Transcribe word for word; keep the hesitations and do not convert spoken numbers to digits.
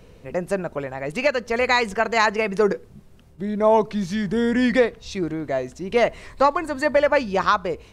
Tension नको लेना guys, ठीक है। तो चले गाइस करते हैं आज का एपिसोड बिना किसी देरी के शुरू गाइस, ठीक है। तो अपन सबसे पहले भाई यहाँ पे